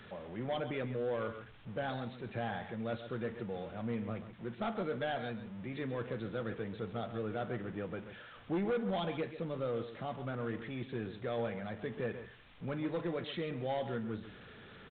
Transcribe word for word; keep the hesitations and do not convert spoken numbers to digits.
We want to be a more balanced attack and less predictable. I mean, like, it's not that it matters. D J Moore catches everything, so it's not really that big of a deal. But we would want to get some of those complementary pieces going. And I think that when you look at what Shane Waldron was